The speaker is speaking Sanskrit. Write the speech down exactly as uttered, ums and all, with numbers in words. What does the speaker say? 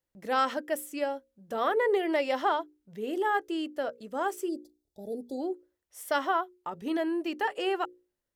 ग्राहकस्य दाननिर्णयः वेलातीत इवासीत्, परन्तु सः अभिनन्दित एव।